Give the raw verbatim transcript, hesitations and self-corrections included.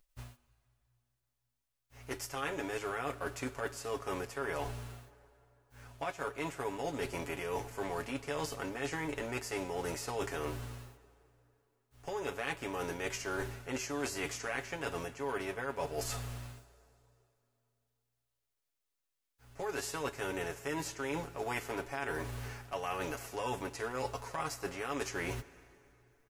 It's time to measure out our two-part silicone material. Watch our intro mold making video for more details on measuring and mixing molding silicone. Pulling a vacuum on the mixture ensures the extraction of a majority of air bubbles. Pour the silicone in a thin stream away from the pattern, allowing the flow of material across the geometry